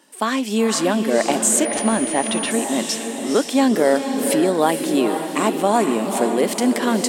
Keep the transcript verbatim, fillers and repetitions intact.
Five years younger at six months after treatment. Look younger, feel like you. Add volume for lift and contour.